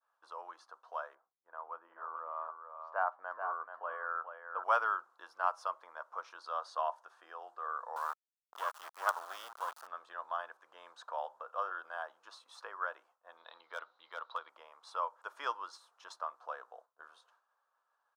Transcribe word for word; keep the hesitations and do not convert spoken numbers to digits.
is always to play. You know, whether you're a uh, staff member, staff member player, player, the weather is not something that pushes us off the field or, or yeah, if you, if you have a lead, like sometimes you don't mind if the game's called, but other than that, you just you stay ready and, and you gotta you gotta play the game. So the field was just unplayable. There's